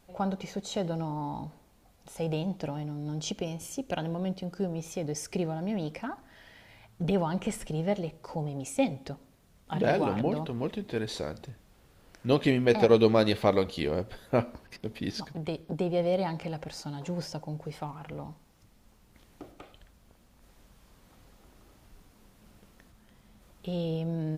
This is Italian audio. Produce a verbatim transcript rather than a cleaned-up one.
Quando ti succedono sei dentro e non, non ci pensi, però nel momento in cui io mi siedo e scrivo alla mia amica, devo anche scriverle come mi sento al Bello, riguardo. Molto, molto interessante. Non che mi metterò eh. domani a farlo anch'io, eh, però capisco. No, de- devi avere anche la persona giusta con cui farlo. E